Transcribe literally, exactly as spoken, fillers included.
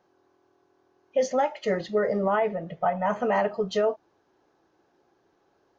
His lectures were enlivened by mathematical jokes.